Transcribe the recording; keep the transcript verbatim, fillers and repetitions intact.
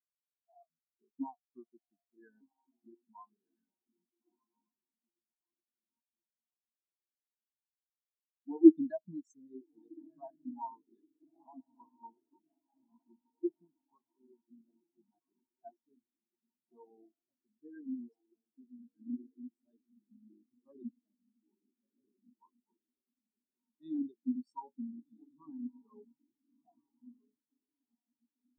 Um, it's not perfectly clear which monitor. What we can definitely say is that the traction model is one for both. It's different portfolios than the other two methods tested. So at the very least, it's giving a new insight into the converting strategy for the testing portfolio. And it can be solved in reasonable time, so